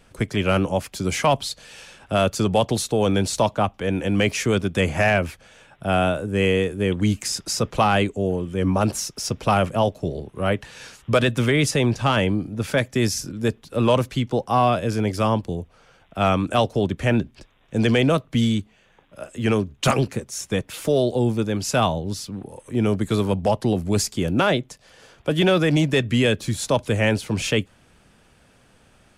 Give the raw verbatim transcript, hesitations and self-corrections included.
quickly run off to the shops, uh, to the bottle store, and then stock up and, and make sure that they have uh, their their week's supply or their month's supply of alcohol, right? But at the very same time, the fact is that a lot of people are, as an example, um, alcohol dependent, and they may not be, uh, you know, drunkards that fall over themselves, you know, because of a bottle of whiskey a night, but, you know, they need that beer to stop their hands from shaking.